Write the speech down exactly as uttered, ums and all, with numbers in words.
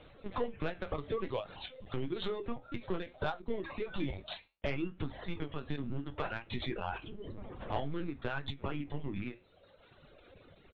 completa para o seu negócio. Tudo junto e conectado com o seu cliente. É impossível fazer o mundo parar de girar. A humanidade vai evoluir.